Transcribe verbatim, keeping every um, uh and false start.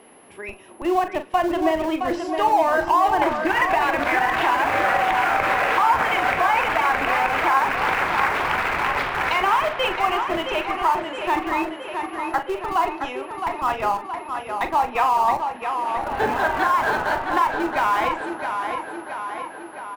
We want to fundamentally restore all that is good about America, all that is right about America. And I think what it's going to take to cross this country are people like you. I call y'all. I call y'all. Not, not you guys.